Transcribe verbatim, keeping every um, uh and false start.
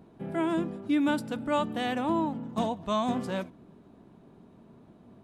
You must have brought that on, oh bones.